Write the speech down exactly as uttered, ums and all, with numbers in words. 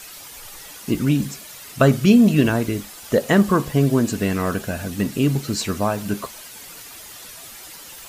It reads, "By being united, the emperor penguins of Antarctica have been able to survive the